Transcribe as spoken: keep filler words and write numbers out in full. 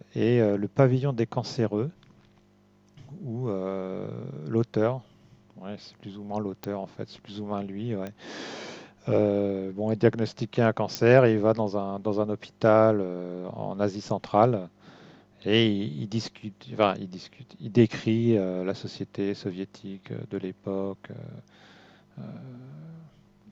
et euh, Le pavillon des cancéreux, où euh, l'auteur, ouais, c'est plus ou moins l'auteur en fait, c'est plus ou moins lui, ouais, euh, bon, est diagnostiqué un cancer et il va dans un, dans un hôpital euh, en Asie centrale et il, il discute, enfin, il discute, il décrit euh, la société soviétique euh, de l'époque, euh, euh,